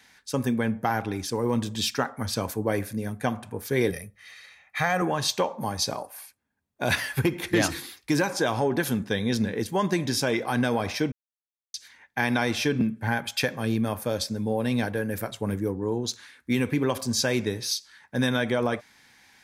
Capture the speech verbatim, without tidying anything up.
something went badly, so I want to distract myself away from the uncomfortable feeling. How do I stop myself? Uh, because yeah. because that's a whole different thing, isn't it? It's one thing to say, I know I should, and I shouldn't perhaps check my email first in the morning. I don't know if that's one of your rules. But, you know, people often say this, and then I go like,